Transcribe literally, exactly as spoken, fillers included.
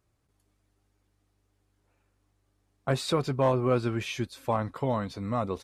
I thought about whether we should find coins and medals.